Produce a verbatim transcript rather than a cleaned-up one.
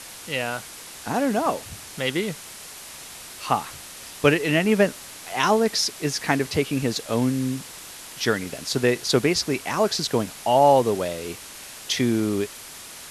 Yeah. I don't know. Maybe. Huh. But in any event, Alex is kind of taking his own journey then. So they, so basically Alex is going all the way to